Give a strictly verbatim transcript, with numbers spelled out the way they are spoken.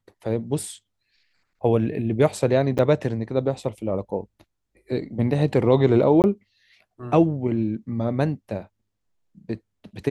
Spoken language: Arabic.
فبص، هو ال- اللي بيحصل يعني ده باترن كده بيحصل في العلاقات من ناحية الراجل الأول. مم. أول ما ما أنت بت